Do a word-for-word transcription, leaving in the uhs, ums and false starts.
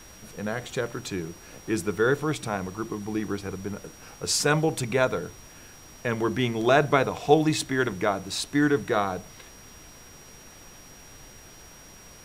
in Acts chapter two is the very first time a group of believers had been assembled together and were being led by the Holy Spirit of God, the Spirit of God,